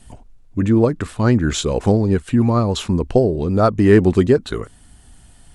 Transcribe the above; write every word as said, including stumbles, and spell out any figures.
Would you like to find yourself only a few miles from the pole and not be able to get to it?